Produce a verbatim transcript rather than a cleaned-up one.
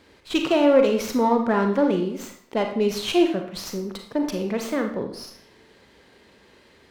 She carried a small brown valise that Miss Schaefer presumed contained her samples.